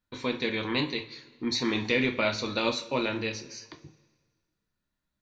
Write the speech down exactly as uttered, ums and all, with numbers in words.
Fue anteriormente un cementerio para soldados holandeses.